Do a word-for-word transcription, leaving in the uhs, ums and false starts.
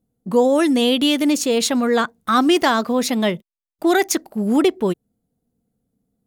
Goal നേടിയതിന് ശേഷമുള്ള അമിതാഘോഷങ്ങൾ കുറച്ച് കൂടിപ്പോയി.